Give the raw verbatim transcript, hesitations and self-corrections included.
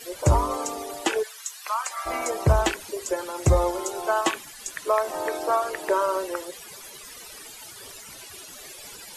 And I'm going down like the sun shining.